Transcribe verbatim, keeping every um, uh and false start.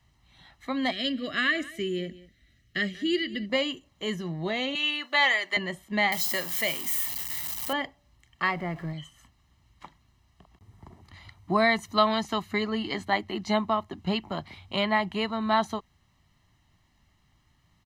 From the angle I see it, a heated debate is way better than a smashed up face. But I digress. Words flowing so freely, it's like they jump off the paper, and I give them out so